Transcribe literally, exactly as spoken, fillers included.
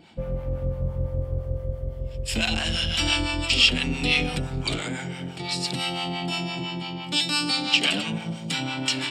Fashion new words dreamt